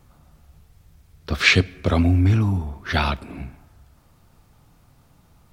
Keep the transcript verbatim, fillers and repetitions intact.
To vše pro mou milou žádnou.